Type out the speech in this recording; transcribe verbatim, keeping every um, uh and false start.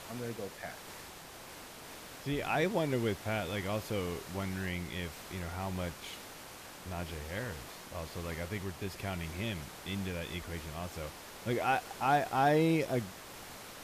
I'm gonna go Pat. See, I wonder with Pat, like, also wondering if, you know, how much Najee Harris also, like, I think we're discounting him into that equation also. Like, I, I, I,